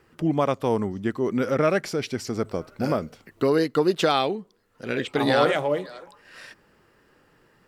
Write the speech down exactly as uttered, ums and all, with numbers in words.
půlmaratonu. Děkuji. Radek se ještě chce zeptat. Moment. Kovi, kovi čau. Radek Šprňák. Ahoj, ahoj.